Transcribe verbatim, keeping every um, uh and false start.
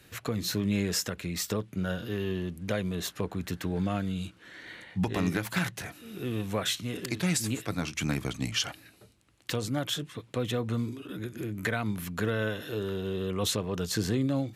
w końcu nie jest takie istotne. Dajmy spokój tytułomanii. Bo pan gra w kartę. Właśnie. I to jest nie, w pana życiu najważniejsze. To znaczy, powiedziałbym, gram w grę losowo-decyzyjną.